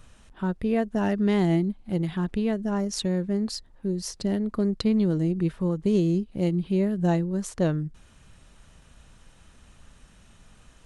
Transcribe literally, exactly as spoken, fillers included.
Happy are thy men, and happy are thy servants, who stand continually before thee, and hear thy wisdom.